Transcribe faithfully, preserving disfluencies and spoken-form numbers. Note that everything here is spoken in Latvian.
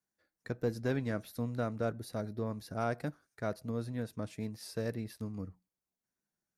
Kad pēc deviņām stundām darbu sāks Domes ēka, kāds noziņos mašīnas sērijas numuru.